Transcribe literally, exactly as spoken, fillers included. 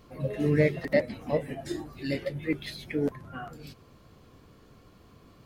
included the death of Lethbridge Stewart.